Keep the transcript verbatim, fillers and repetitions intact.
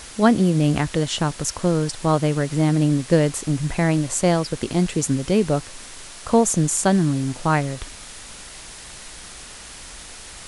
One evening after the shop was closed, while they were examining the goods and comparing the sales with the entries in the daybook, Coulson suddenly inquired,